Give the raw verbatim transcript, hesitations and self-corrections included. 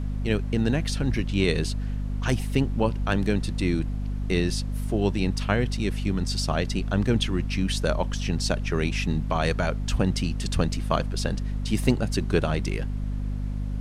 you know, in the next hundred years, I think what I'm going to do is, for the entirety of human society, I'm going to reduce their oxygen saturation by about twenty to twenty-five percent. Do you think that's a good idea?